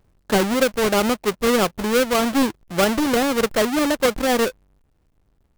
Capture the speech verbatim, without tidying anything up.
கையுற போடாம குப்பைய அப்படியே வாங்கி வண்டியில அவர் கையால கொட்டுறாரு.